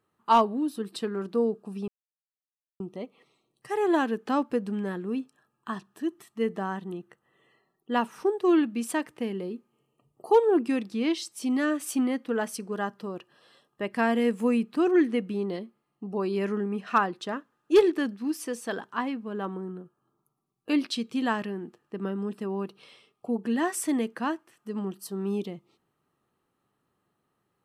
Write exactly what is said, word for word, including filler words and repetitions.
Auzul celor două cuvinte care îl arătau pe dumnealui atât de darnic. La fundul bisactelei, conul Gheorghe ținea sinetul asigurator, pe care voitorul de bine, boierul Mihalcea, îl dăduse să-l aibă la mână. Îl citi la rând, de mai multe ori, cu glas înecat de mulțumire.